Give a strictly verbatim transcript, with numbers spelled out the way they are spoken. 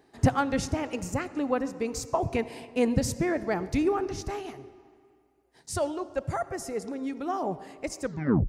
to understand exactly what is being spoken in the spirit realm. Do you understand? So Luke, the purpose is when you blow, it's to blow